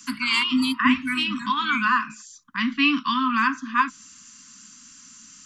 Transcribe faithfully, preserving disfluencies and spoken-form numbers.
Okay, I think all of us. I think all of us have